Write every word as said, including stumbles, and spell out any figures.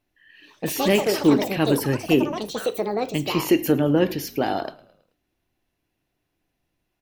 A snake's hood covers her head, and she sits on a lotus flower.